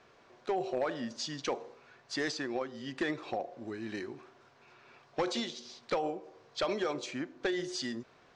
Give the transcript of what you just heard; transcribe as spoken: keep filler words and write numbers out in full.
都可以知足，這是我已經學會了。我知道怎樣處卑賤，